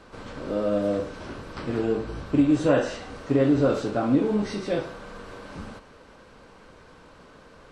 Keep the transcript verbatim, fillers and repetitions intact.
э, э, привязать к реализации там нейронных сетях.